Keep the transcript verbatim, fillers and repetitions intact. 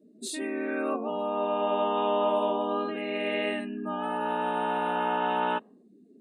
to hold in mind.